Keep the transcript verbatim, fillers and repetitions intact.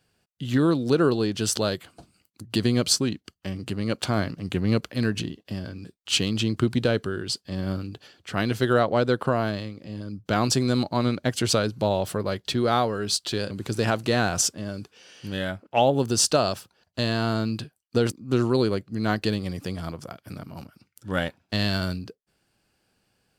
you're literally just like giving up sleep and giving up time and giving up energy and changing poopy diapers and trying to figure out why they're crying and bouncing them on an exercise ball for like two hours to because they have gas and yeah, all of this stuff. And there's there's really like you're not getting anything out of that in that moment. Right. And